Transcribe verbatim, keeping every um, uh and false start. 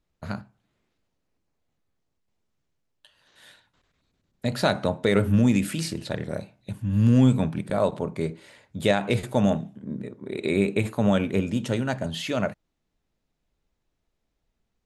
Ajá. Exacto, pero es muy difícil salir de ahí. Es muy complicado porque ya es como, eh, es como el, el dicho, hay una canción